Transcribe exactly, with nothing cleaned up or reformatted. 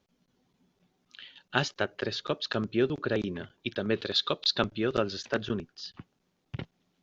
Ha estat tres cops campió d'Ucraïna i també tres cops campió dels Estats Units.